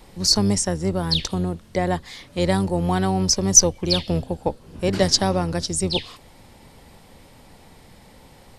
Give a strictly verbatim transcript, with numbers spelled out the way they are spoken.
busomesa ziba ntono ddala era ng'omwana w'omusomesa okulya ku nkoko edda kyabanga kizibu.